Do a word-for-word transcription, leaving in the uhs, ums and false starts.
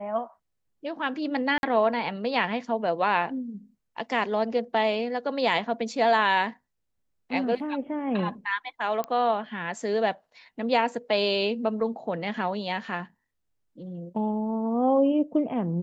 แล้วด้วยความที่มันหน้าร้อนนะแอมไม่อยากให้เขาแบบว่าอืมอากาศร้อนเกินไปแล้วก็ไม่อยากให้เขาเป็นเชื้อราแออ่ามก็เลยใช่แบบใช่อาบน้ำให้เขาแล้วก็หาซื้อแบบน้ำยาสเปรย์บำรุงขนให้เขาอย่างเงี้ยค่ะอืมอ๋ออุ๊ยคุณแอม